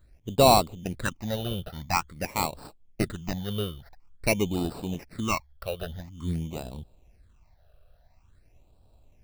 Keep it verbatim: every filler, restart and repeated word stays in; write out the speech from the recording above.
The dog had been kept in a lean-to back of the house. It had been removed, probably as soon as Chirrup called in his goon gang.